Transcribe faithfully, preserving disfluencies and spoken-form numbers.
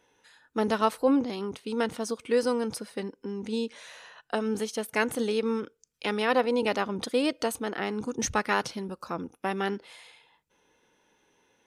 man darauf rumdenkt, wie man versucht, Lösungen zu finden, wie ähm, sich das ganze Leben eher mehr oder weniger darum dreht, dass man einen guten Spagat hinbekommt, weil man